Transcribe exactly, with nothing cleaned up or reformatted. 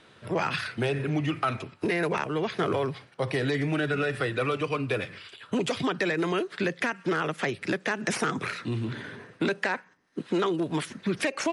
waaw mais mujjul antu. nee na waaw lu wax na loolu. ok léegi mu ne da lay fay da la joxoon délai. mu jox ma délai na ma le quatre naa la fay le quatre décembre. le quatre nangu ma fekk foofu